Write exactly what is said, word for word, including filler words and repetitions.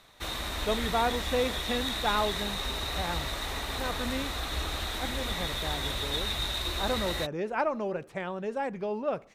Show me your Bible safe, ten thousand pounds. Now for me, I've never had a bag of gold. I don't know what that is. I don't know what a talent is. I had to go look.